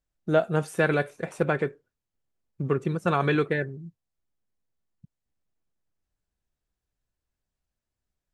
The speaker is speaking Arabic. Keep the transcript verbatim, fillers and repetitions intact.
لا، نفس سعر الاكل، احسبها كده. البروتين مثلا عامل له كام؟